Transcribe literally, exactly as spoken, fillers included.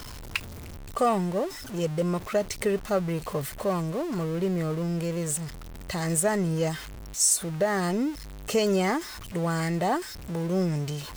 Congo ye Democratic Republic of Congo mu lulimi Olungereza, Tanzania, Sudan, Kenya, Rwanda, Burundi.